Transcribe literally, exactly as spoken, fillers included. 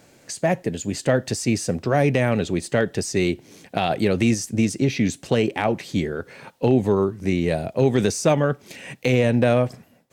expected, as we start to see some dry down, as we start to see, uh, you know, these these issues play out here over the uh, over the summer, and uh,